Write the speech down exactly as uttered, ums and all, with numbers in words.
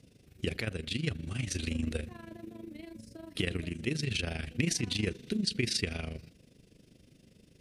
e a cada dia mais linda. Quero lhe desejar, nesse dia tão especial,